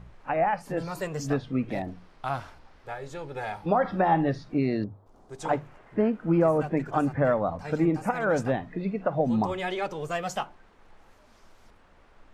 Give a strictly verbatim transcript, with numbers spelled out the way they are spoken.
I asked this this weekend. March Madness is, I think we always think unparalleled for the entire event because you get the whole month.